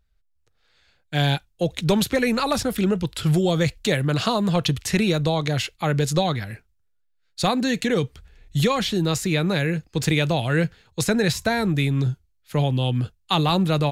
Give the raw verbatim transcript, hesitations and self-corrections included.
Eh, och de spelar in alla sina filmer på två veckor, men han har typ tre dagars arbetsdagar. Så han dyker upp, gör sina scener på tre dagar och sen är det stand-in för honom alla andra dagar.